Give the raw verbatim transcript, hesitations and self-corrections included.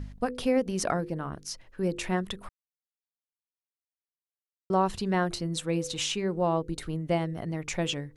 What cared these Argonauts, who had tramped across lofty mountains, raised a sheer wall between them and their treasure?